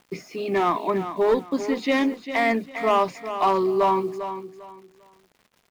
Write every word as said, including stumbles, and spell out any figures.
Cena on pole position and crossed all long